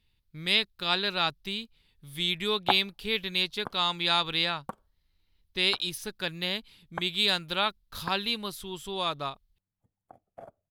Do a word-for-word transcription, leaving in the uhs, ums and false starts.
में कल्ल राती वीडियो गेम खेढने च कामयाब रेहा ते इस कन्नै मिगी अंदरा खाल्ली मसूस होआ दा।